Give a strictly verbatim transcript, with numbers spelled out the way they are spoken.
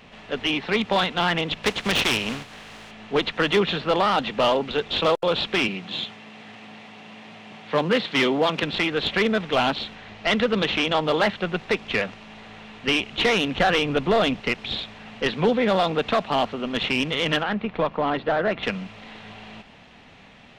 the three point nine inch pitch machine, which produces the large bulbs at slower speeds. From this view, one can see the stream of glass enter the machine on the left of the picture. The chain carrying the blowing tips is moving along the top half of the machine in an anti-clockwise direction.